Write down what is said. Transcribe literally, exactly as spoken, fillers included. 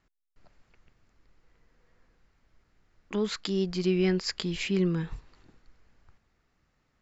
русские деревенские фильмы